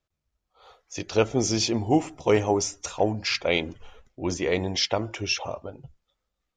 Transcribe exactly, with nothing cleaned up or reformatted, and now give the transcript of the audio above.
Sie treffen sich im Hofbräuhaus Traunstein, wo sie einen Stammtisch haben.